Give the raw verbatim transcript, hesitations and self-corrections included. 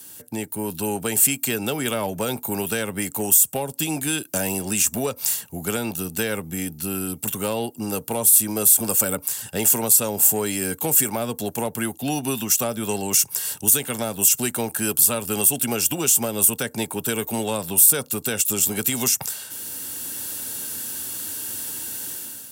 O técnico do Benfica não irá ao banco no derby com o Sporting em Lisboa, o grande derby de Portugal, na próxima segunda-feira. A informação foi confirmada pelo próprio clube do Estádio da Luz. Os encarnados explicam que, apesar de nas últimas duas semanas o técnico ter acumulado sete testes negativos,